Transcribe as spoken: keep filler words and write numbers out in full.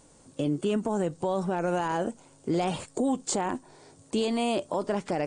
en tiempos de posverdad, la escucha tiene otras características.